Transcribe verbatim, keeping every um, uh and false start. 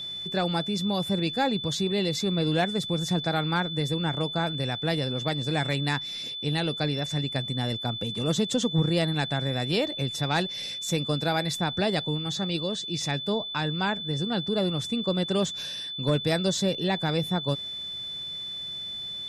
Traumatismo cervical y posible lesión medular después de saltar al mar desde una roca de la playa de los Baños de la Reina en la localidad alicantina del Campello. Los hechos ocurrían en la tarde de ayer. El chaval se encontraba en esta playa con unos amigos y saltó al mar desde una altura de unos cinco metros, golpeándose la cabeza con